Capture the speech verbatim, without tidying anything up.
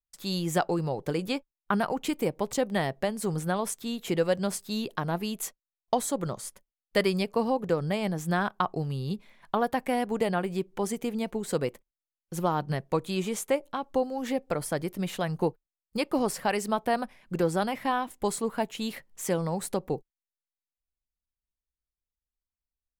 Chtí zaujmout lidi a naučit je potřebné penzum znalostí či dovedností a navíc osobnost, tedy někoho, kdo nejen zná a umí, ale také bude na lidi pozitivně působit. Zvládne potížisty a pomůže prosadit myšlenku. Někoho s charizmatem, kdo zanechá v posluchačích silnou stopu.